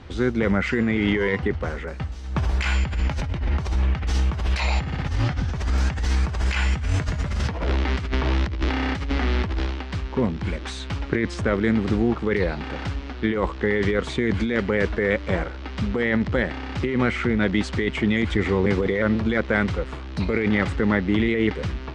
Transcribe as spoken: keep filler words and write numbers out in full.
для машины и ее экипажа. Комплекс представлен в двух вариантах. Легкая версия для бэ тэ эр, бэ эм пэ и машин обеспечения, тяжелый вариант для танков, бронеавтомобилей и т.д.